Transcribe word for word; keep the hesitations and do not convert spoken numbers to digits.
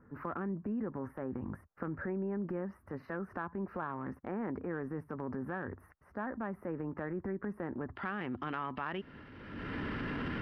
for unbeatable savings. From premium gifts to show-stopping flowers and irresistible desserts, start by saving thirty-three percent with Prime on all body...